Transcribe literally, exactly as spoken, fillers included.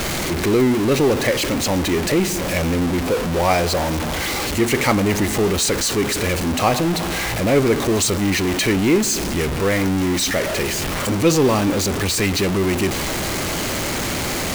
We glue little attachments onto your teeth, and then we put wires on. You have to come in every four to six weeks to have them tightened, and over the course of usually two years, you have brand new straight teeth. Invisalign is a procedure where we get